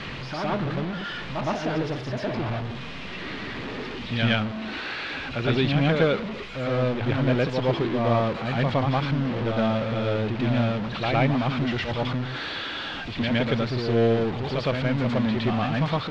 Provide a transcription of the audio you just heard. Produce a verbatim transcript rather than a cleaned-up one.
sagen können, was wir alles auf dem Zettel haben. Ja. ja. Also, also ich merke, äh, wir haben ja letzte Woche über einfach machen oder äh, die Dinge klein machen gesprochen. Ich merke, dass ich so großer Fan bin von dem Thema einfach